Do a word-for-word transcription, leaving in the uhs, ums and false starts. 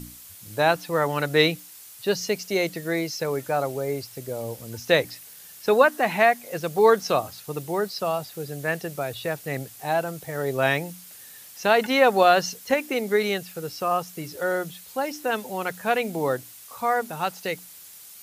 That's where I want to be. Just sixty-eight degrees, so we've got a ways to go on the steaks. So what the heck is a board sauce? Well, the board sauce was invented by a chef named Adam Perry Lang. His idea was, take the ingredients for the sauce, these herbs, place them on a cutting board, carve the hot steak